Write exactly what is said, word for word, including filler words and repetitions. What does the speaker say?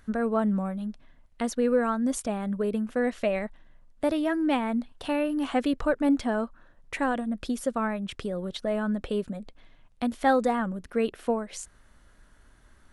Remember one morning, as we were on the stand waiting for a fare, that a young man, carrying a heavy portmanteau, trod on a piece of orange peel which lay on the pavement, and fell down with great force.